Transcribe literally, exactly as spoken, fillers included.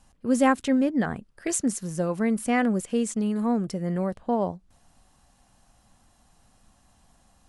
It was after midnight. Christmas was over, and Santa was hastening home to the North Pole.